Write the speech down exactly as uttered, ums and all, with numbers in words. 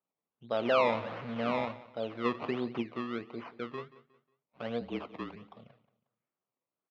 بله آقا، اینا قضیه چیز دیگه یه گوش بدیم همه گوش تیز میکنن.